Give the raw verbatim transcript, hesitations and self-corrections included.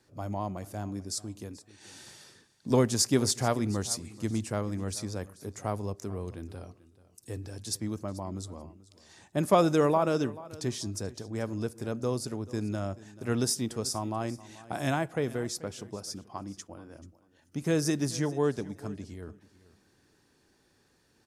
my mom, my family this weekend. Lord, just give us traveling mercy. Give me traveling mercy as I travel up the road, and uh, and uh, just be with my mom as well. And Father, there are a lot of other petitions that we haven't lifted up, those that are within, uh, that are listening to us online. And I pray a very special blessing upon each one of them, because it is your word that we come to hear.